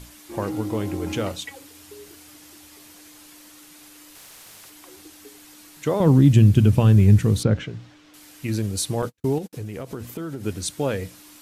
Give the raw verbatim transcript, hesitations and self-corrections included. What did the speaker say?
part we're going to adjust. Draw a region to define the intro section. Using the Smart tool in the upper third of the display,